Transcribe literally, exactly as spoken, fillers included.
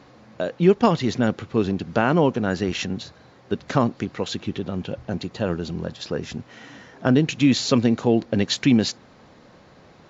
Uh, your party is now proposing to ban organisations that can't be prosecuted under anti-terrorism legislation and introduce something called an extremist